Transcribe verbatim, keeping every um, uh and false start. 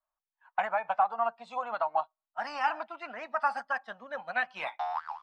अरे भाई बता दो ना, मैं किसी को नहीं बताऊंगा। अरे यार मैं तुझे नहीं बता सकता, चंदू ने मना किया है।